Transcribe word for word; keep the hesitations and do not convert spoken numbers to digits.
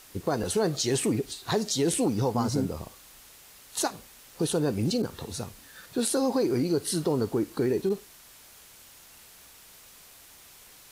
一贯的，虽然结束以后还是结束以后发生的哈，账会算在民进党头上，就是社会会有一个自动的归归类，就是说